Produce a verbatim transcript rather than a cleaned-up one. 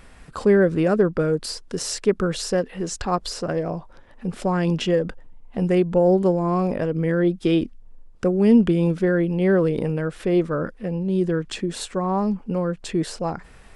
Clear of the other boats, the skipper set his topsail and flying jib, and they bowled along at a merry gait, the wind being very nearly in their favor, and neither too strong nor too slack.